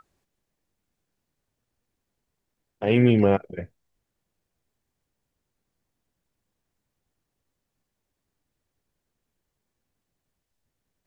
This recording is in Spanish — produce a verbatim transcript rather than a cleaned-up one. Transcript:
Ay, mi madre.